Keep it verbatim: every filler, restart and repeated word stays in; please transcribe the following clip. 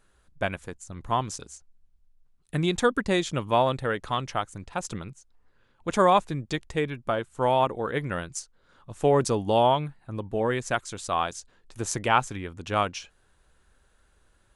benefits and promises. And the interpretation of voluntary contracts and testaments, which are often dictated by fraud or ignorance, affords a long and laborious exercise to the sagacity of the judge.